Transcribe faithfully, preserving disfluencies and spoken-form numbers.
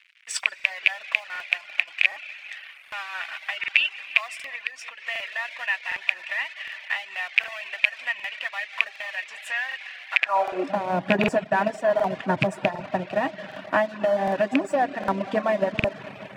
கொடுத்த எல்லாருக்கும் நான் தேங்க் பண்ணிக்கிறேன். ஐ ரிப்பீட், பாசிட்டிவ் ரிவ்யூஸ் கொடுத்த எல்லாருக்கும் நான் தேங்க் பண்ணிக்கிறேன். அண்ட் அப்புறம் இந்த படத்தில் நடிக்க வாய்ப்பு கொடுத்த ரஞ்சித் சார், அப்புறம் ப்ரொடியூசர் தானு சார், அவங்களுக்கு நான் ஃபர்ஸ்ட் தேங்க் பண்ணிக்கிறேன். அண்ட் ரஜினி சாருக்கு நான் முக்கியமாக இந்த இடத்துல